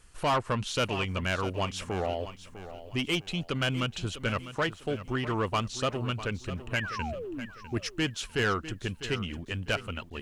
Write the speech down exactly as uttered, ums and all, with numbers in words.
Far from settling the matter once for all, the eighteenth Amendment has been a frightful breeder of unsettlement and contention, which bids fair to continue indefinitely.